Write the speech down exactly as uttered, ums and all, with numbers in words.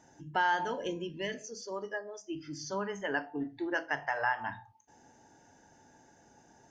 participado en diversos órganos difusores de la cultura catalana.